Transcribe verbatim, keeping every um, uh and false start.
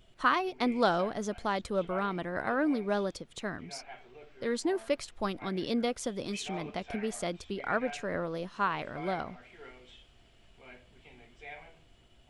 High and low, as applied to a barometer, are only relative terms. There is no fixed point on the index of the instrument that can be said to be arbitrarily high or low.